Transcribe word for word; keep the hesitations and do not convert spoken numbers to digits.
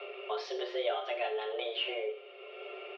我是不是有这个能力去